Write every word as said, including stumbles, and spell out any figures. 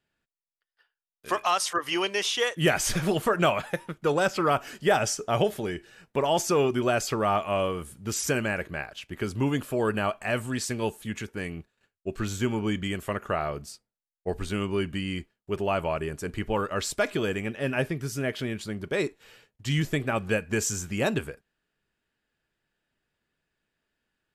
For us reviewing this shit? Yes. Well, for no, the last hurrah, yes, uh, hopefully, but also the last hurrah of the cinematic match, because moving forward now, every single future thing will presumably be in front of crowds, or presumably be with a live audience, and people are, are speculating, and, and I think this is actually an interesting debate. Do you think now that this is the end of it?